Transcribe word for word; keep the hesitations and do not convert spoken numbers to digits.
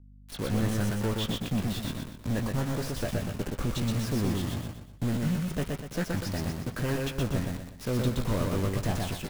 To witness unfortunate condition in the cloud was threatened with approaching solution. In an unexpected circumstance occurred to prevent so deplorable a catastrophe.